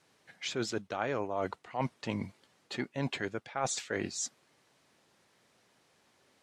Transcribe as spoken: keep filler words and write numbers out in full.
shows a dialog prompting to enter the passphrase.